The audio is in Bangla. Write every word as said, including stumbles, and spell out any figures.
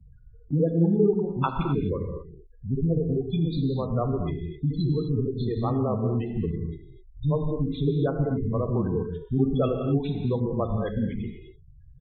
আশিকের পরে যেখানে দক্ষিণ সিনেমার দামে কিছু বছর হয়েছে বাংলা মৌলিক লোক সম্প্রতি সেই যাত্রাটি ধরা পড়ল পরিচালক কৌশিক গঙ্গোপাধ্যায়ের টিভিতে।